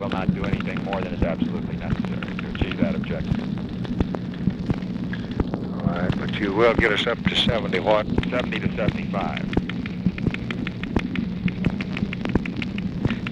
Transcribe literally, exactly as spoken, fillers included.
will not do anything more than is absolutely necessary to achieve that objective. All right, but you will get us up to seventy what? seventy to seventy-five.